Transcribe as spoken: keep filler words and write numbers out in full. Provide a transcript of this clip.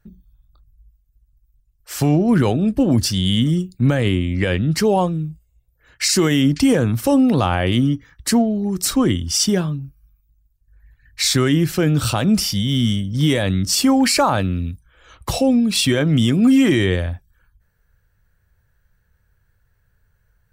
芙蓉不及美人妆，水殿风来珠翠香。谁分寒啼掩秋扇，空悬明月